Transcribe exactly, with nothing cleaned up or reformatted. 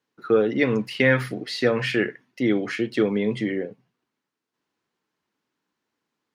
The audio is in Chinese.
可应天府乡试第五十九名举人。